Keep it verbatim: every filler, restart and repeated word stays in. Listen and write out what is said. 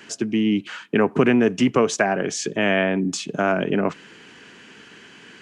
to be, you know, put in the depot status and, uh, you know,